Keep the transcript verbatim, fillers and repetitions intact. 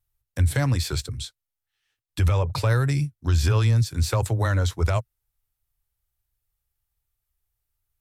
and family systems. Develop clarity, resilience, and self-awareness without